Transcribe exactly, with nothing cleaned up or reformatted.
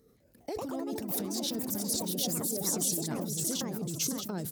Economic and Financial Crime Solution (E F C C) na organization wey dey chook eye